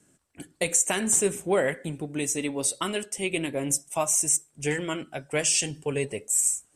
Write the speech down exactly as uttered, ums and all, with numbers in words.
Extensive work in publicity was undertaken against fascist German aggression politics.